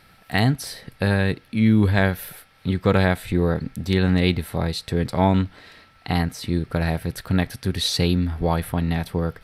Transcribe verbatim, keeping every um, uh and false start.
And uh, you have you gotta have your D L N A device turned on, and you gotta have it connected to the same Wi-Fi network